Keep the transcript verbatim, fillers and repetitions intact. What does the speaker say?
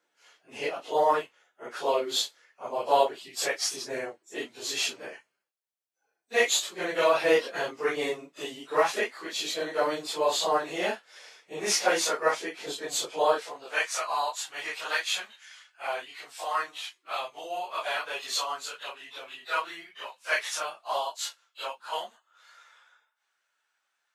and hit apply and close, and my barbecue text is now in position there. Next, we're going to go ahead and bring in the graphic, which is going to go into our sign here. In this case, our graphic has been supplied from the Vector Art Mega Collection. Uh, you can find uh, more about their designs at w w w dot vector art dot com.